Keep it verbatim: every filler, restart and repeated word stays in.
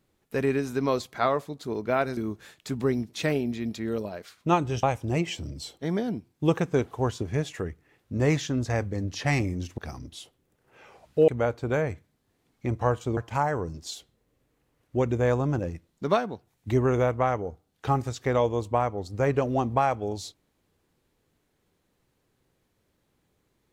that it is the most powerful tool God has to, to bring change into your life. Not just life, nations. Amen. Look at the course of history. Nations have been changed. Comes. Or about today, in parts of the tyrants, what do they eliminate? The Bible. Get rid of that Bible. Confiscate all those Bibles. They don't want Bibles